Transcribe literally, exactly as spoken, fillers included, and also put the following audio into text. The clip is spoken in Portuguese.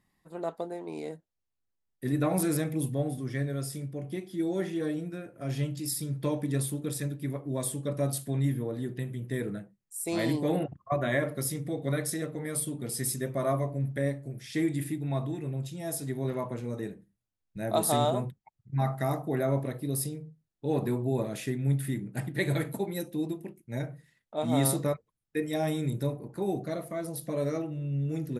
na pandemia. Ele dá uns exemplos bons do gênero assim, por que que hoje ainda a gente se entope de açúcar, sendo que o açúcar está disponível ali o tempo inteiro, né? Aí ele Sim, conta lá da época assim, pô, quando é que você ia comer açúcar? Você se deparava com um pé com, cheio de figo maduro, não tinha essa de vou levar para geladeira, né? Você aham, enquanto macaco olhava para aquilo assim, oh, deu boa, achei muito figo. Aí pegava e comia tudo, porque, né? E isso aham. tá no D N A ainda. Então, o cara faz uns paralelos muito